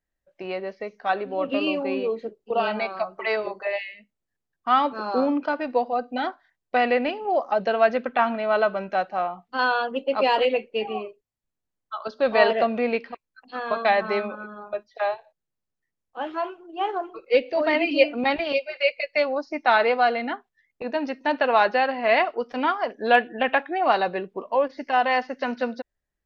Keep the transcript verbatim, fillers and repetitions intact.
सकती है, जैसे खाली बॉटल हो रीयूज गई, हो सकती है, पुराने हाँ कपड़े हो बिल्कुल। गए। हाँ, हाँ ऊन का भी बहुत ना, पहले नहीं वो दरवाजे पे टांगने वाला बनता था, हाँ, कितने आपको प्यारे याद लगते थे। है? उस पे और वेलकम भी लिखा होता था हाँ बकायदे, हाँ एकदम हाँ, अच्छा। और हम यार हम तो एक तो कोई मैंने भी ये चीज। मैंने ये भी देखे थे वो सितारे वाले ना, एकदम जितना दरवाजा है उतना ल- लटकने वाला बिल्कुल, और सितारा ऐसे चमचम